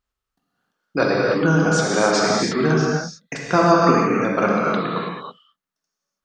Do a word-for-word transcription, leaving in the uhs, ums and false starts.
La lectura de las Sagradas Escrituras estaba prohibida para los católicos.